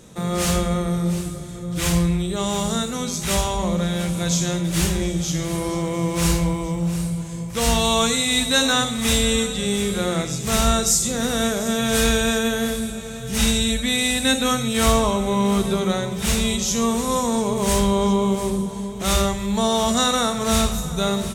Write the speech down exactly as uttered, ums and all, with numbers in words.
دنیا هنوز داره قشنگیشو، گاهی دلم میگیره از بس که میبینه دنیا و دورنگیشو، اما هرم رفتم